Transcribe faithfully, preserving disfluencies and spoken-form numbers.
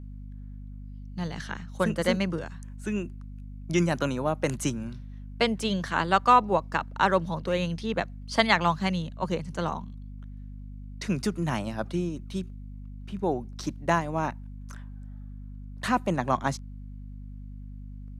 นั่นแหละค่ะคนจะได้ไม่เบื่อซึ่งยืนยันตรงนี้ว่าเป็นจริงเป็นจริงค่ะแล้วก็บวกกับอารมณ์ของตัวเองที่แบบฉันอยากลองแค่นี้โอเคฉันจะลองถึงจุดไหนครับที่ที่พี่โบคิดได้ว่าถ้าเป็นนักร้องอาชีพ